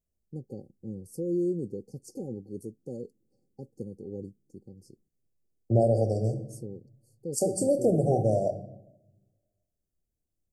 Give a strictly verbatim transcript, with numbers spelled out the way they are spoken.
なんか、うん、そういう意味で価値観は僕絶対合ってないと終わりっていう感じ。なるほどね。そう。そっちの点の方が、